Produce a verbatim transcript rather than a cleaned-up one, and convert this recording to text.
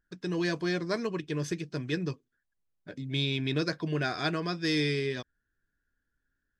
Este no voy a poder darlo porque no sé qué están viendo. Y Mi, mi nota es como una A nomás de